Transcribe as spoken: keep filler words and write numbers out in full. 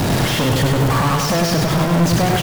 show to the process of the home inspection.